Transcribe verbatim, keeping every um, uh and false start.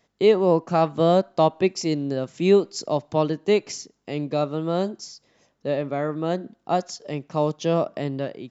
It will cover topics in the fields of politics and governance the environment arts and culture and the